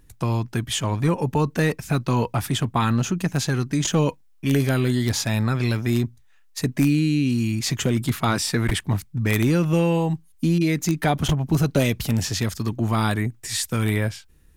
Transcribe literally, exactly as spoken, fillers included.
το, το επεισόδιο, οπότε θα το αφήσω πάνω σου και θα σε ρωτήσω λίγα λόγια για σένα, δηλαδή σε τι σεξουαλική φάση σε βρίσκουμε αυτή την περίοδο ή έτσι κάπως από πού θα το έπιανες εσύ αυτό το κουβάρι της ιστορίας.